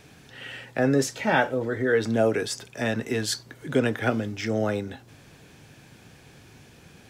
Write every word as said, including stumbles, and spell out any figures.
And this cat over here is noticed and is going to come and join